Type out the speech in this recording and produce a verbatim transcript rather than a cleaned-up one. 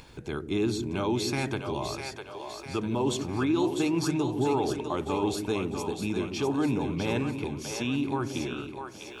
There is no Santa Claus. The most real things in the world are those things that neither children nor men can see or hear.